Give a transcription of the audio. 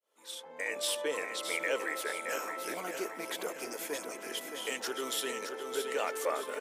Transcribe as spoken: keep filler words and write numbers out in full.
And spins mean everything now. You want to get mixed up in the family business. Introducing The Godfather.